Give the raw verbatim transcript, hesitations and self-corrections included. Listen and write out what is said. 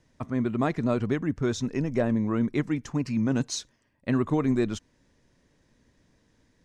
member to make a note of every person in a gaming room every twenty minutes and recording their